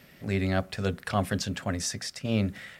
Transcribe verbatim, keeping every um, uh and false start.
leading up to the conference in twenty sixteen.